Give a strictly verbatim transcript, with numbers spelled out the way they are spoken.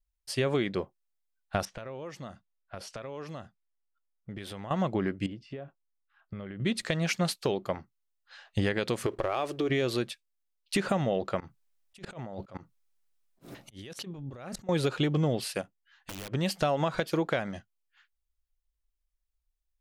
Я выйду. Осторожно, осторожно. Без ума могу любить я. Но любить, конечно, с толком. Я готов и правду резать. Тихомолком, тихомолком. Если бы брат мой захлебнулся, я бы не стал махать руками.